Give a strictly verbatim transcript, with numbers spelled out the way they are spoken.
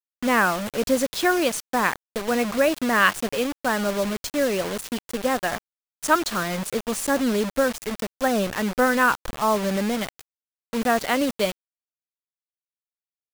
Now, it is a curious fact that when a great mass of inflammable material is heaped together, sometimes it will suddenly burst into flame and burn up all in a minute, without anything